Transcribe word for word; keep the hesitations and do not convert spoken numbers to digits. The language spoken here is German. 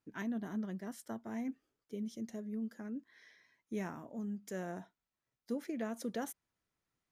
den einen oder anderen Gast dabei, den ich interviewen kann. Ja, und, äh, so viel dazu. Das